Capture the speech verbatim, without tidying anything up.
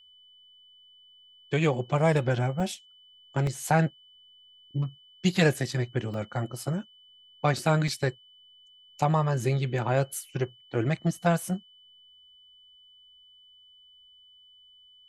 Yo yo, o parayla beraber hani sen bir kere seçenek veriyorlar kanka sana. Başlangıçta tamamen zengin bir hayat sürüp ölmek mi istersin?